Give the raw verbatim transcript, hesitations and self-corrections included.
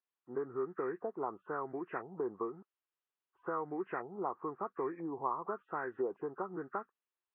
nên hướng tới cách làm ét e o mũ trắng bền vững. ét e o mũ trắng là phương pháp tối ưu hóa website dựa trên các nguyên tắc